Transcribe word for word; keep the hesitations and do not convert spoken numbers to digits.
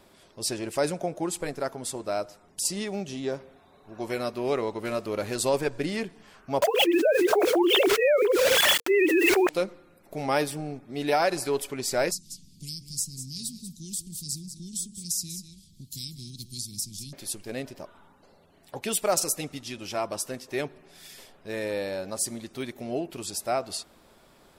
Ou seja, ele faz um concurso para entrar como soldado. Se um dia o governador ou a governadora resolve abrir uma com mais um, milhares de outros policiais, passar mais um concurso para fazer um curso para ser o cabo ou depois virar sargento e subtenente e tal. O que os praças têm pedido já há bastante tempo, é, na similitude com outros estados,